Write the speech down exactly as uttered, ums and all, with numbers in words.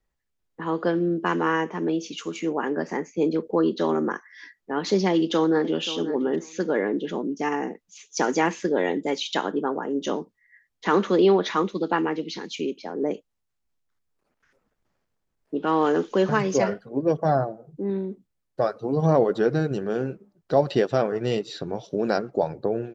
然后跟爸妈他们一起出去玩个三四天就过一周了嘛，然后剩下一周呢就是我们四个人，就是我们家小家四个人再去找个地方玩一周。长途的，因为我长途的爸妈就不想去，比较累。你帮我规划一下。短途的话，嗯，短途的话，我觉得你们高铁范围内什么湖南、广东